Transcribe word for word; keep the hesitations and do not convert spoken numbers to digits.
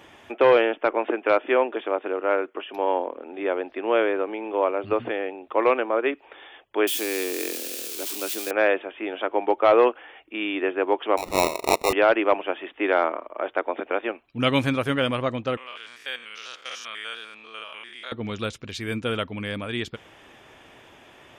En esta concentración que se va a celebrar el próximo día veintinueve, domingo a las doce en Colón, en Madrid, pues eh, la Fundación de Naes así nos ha convocado y desde Vox vamos a apoyar y vamos a asistir a, a esta concentración. Una concentración que además va a contar con la presencia de numerosas personalidades de la política, como es la expresidenta de la Comunidad de Madrid.